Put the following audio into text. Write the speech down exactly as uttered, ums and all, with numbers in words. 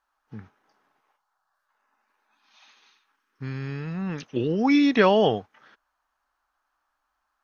음. 음, 오히려